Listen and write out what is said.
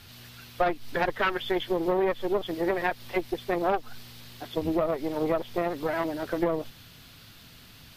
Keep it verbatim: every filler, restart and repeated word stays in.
I had a conversation with Louie. I said, listen, you're going to have to take this thing over. I said, we got, you know, we got to stand the ground. We're not going to be able to